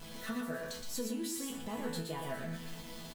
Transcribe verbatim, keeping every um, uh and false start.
Convert, so you sleep better together.